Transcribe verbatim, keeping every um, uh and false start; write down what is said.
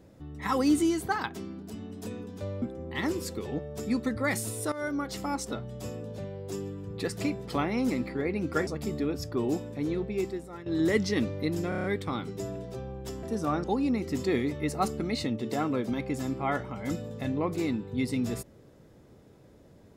How easy is that? And school, you'll progress so much faster. Just keep playing and creating grapes like you do at school and you'll be a design legend in no time. Design, all you need to do is ask permission to download Maker's Empire at home and log in using the